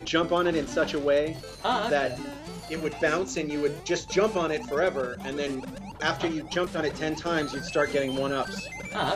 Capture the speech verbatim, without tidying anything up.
jump on it in such a way ah, okay. that it would bounce and you would just jump on it forever, and then after you jumped on it ten times, you'd start getting one-ups. Ah,